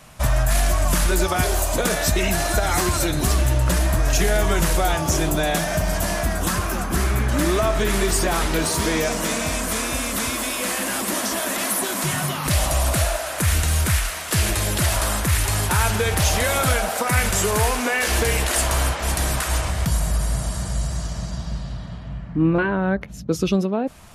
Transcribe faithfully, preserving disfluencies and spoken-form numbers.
There's about thirteen thousand German fans in there, loving this atmosphere. And the German fans are on their feet. Max, bist du schon soweit?